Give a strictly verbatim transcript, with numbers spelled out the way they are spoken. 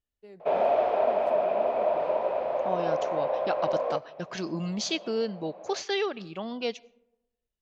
네, 어, 야, 좋아. 야, 아, 맞다. 야, 그리고 음식은 뭐 코스 요리 이런 게